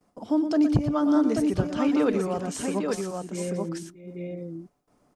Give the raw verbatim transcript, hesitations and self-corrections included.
本当に定番なんですけど、タイ料理は私すごく好きで、